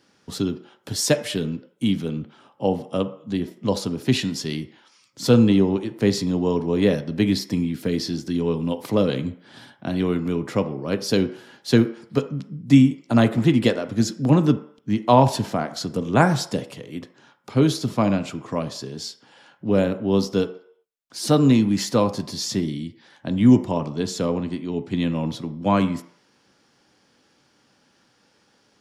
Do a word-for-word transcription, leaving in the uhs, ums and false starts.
sort of perception even of uh, the loss of efficiency, suddenly you're facing a world where, yeah, the biggest thing you face is the oil not flowing, and you're in real trouble, right? So, so, but the, and I completely get that, because one of the, the artifacts of the last decade, post the financial crisis, where was that suddenly we started to see, and you were part of this, so I want to get your opinion on sort of why you